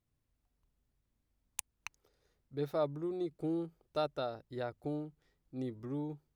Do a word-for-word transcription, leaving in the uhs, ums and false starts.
Befa blu ni kuu tata yakuu ni blu